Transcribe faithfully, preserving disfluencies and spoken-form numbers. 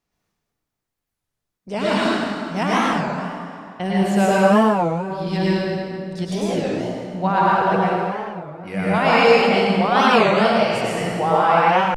Yeah, yeah. And so you you do. Why? Like, yeah. Why and why? Why?